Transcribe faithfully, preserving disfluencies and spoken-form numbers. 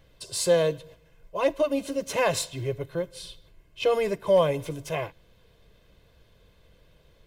said, "Why put me to the test, you hypocrites? Show me the coin for the tax."